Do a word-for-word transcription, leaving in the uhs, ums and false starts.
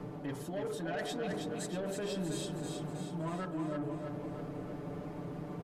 It floats, it actually, still fishes moderate when